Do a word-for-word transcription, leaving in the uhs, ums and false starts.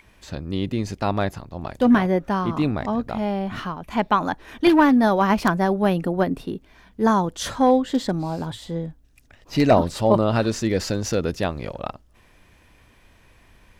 城，你一定是大卖场都买得到，都买得到，一定买得到。OK， 好，太棒了。另外呢，我还想再问一个问题，老抽是什么？老师？其实老抽呢，它就是一个深色的酱油啦。